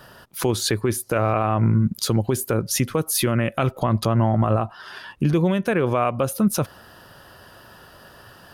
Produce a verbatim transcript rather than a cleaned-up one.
fosse questa, insomma, questa situazione alquanto anomala. Il documentario va abbastanza